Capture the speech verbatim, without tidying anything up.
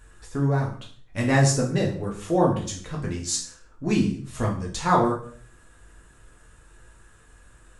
throughout. And as the men were formed into companies, we, from the tower,